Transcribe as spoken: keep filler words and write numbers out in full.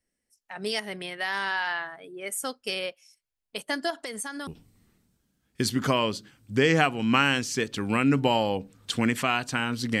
amigas de mi edad y eso, que están todas pensando. It's because they have a mindset to run the ball twenty-five times a game.